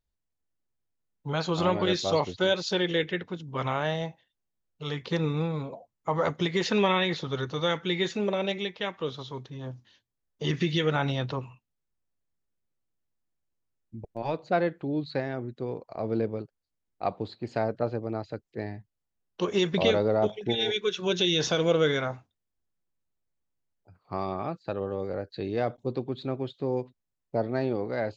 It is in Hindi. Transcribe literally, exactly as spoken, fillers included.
मैं सोच रहा हूँ हमारे कोई पास कुछ। सॉफ्टवेयर से रिलेटेड कुछ बनाए, लेकिन अब एप्लीकेशन बनाने की सोच रहे थे, तो एप्लीकेशन बनाने के लिए क्या प्रोसेस होती है? एपीके बनानी है तो? बहुत सारे टूल्स हैं अभी तो अवेलेबल। आप उसकी सहायता से बना सकते हैं। तो एपीके और अगर टूल के आपको, लिए भी कुछ वो चाहिए, सर्वर वगैरह? हाँ सर्वर वगैरह चाहिए आपको तो कुछ ना कुछ तो करना ही होगा।